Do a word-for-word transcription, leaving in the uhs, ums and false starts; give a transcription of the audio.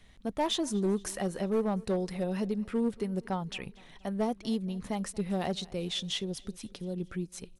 Natasha's looks, as everyone told her, had improved in the country, and that evening, thanks to her agitation, she was particularly pretty.